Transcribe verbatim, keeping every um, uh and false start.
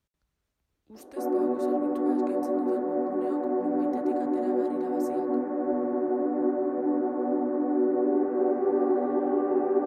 Ustezko zerbitzua eskaintzen duten webguneok nonbaitetik atera behar irabaziak.